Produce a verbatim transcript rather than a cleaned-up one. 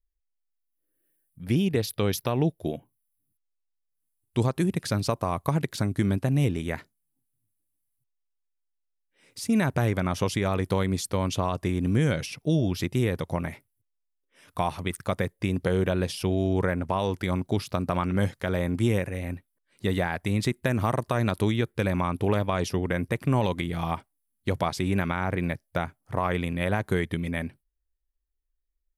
Viidestoista luku. tuhatyhdeksänsataakahdeksankymmentäneljä. Sinä päivänä sosiaalitoimistoon saatiin myös uusi tietokone. Kahvit katettiin pöydälle suuren valtion kustantaman möhkäleen viereen ja jäätiin sitten hartaina tuijottelemaan tulevaisuuden teknologiaa, jopa siinä määrin, että Railin eläköityminen.